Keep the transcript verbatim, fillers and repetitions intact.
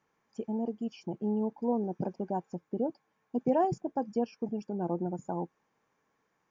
энергично и неуклонно продвигаться вперед, опираясь на поддержку международного сообщества.